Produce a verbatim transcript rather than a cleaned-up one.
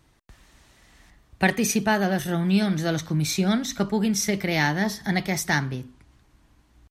Participar de les reunions de les comissions que puguin ser creades en aquest àmbit.